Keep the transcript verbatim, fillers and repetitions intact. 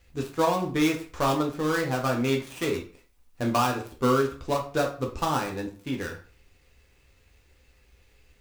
The strong base promontory have I made shake, and by the spurs plucked up the pine and cedar.